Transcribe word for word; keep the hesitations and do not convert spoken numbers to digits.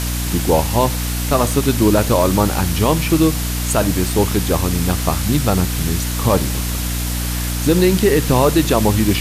دیدگاه‌ها توسط دولت آلمان انجام شد و صلیب سرخ جهانی نفهمید و نتونست کاری بکنه. ضمن اینکه اتحاد جماهیر